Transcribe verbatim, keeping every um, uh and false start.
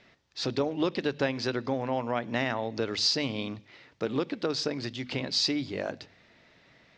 So don't look at the things that are going on right now that are seen, but look at those things that you can't see yet.